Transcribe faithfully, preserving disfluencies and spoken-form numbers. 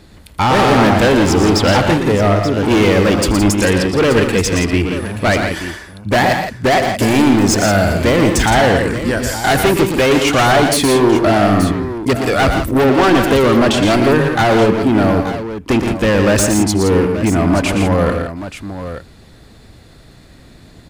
Um, thirties at least, right? I think they are. Yeah, late twenties, thirties, whatever the case may be. Like that, that game is uh, very tiring. Yes. I think if they try to, um, if they, well, one, if they were much younger, I would, you know, think that their lessons were, you know, much more, much more.